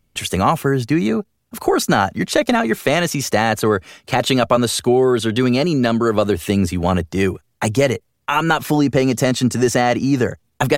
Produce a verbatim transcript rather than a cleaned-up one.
Interesting offers, do you? Of course not. You're checking out your fantasy stats or catching up on the scores or doing any number of other things you want to do. I get it. I'm not fully paying attention to this ad either. I've got